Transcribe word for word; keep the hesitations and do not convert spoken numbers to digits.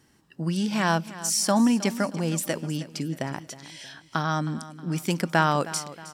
We have so many different ways that we do that. Um, we think about